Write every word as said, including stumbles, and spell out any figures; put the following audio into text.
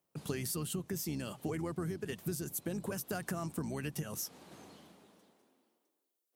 Play Social Casino. Void where prohibited. Visit spin quest dot com for more details.